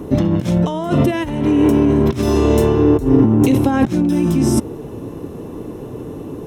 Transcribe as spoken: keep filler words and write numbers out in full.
Oh, Daddy, if I could make you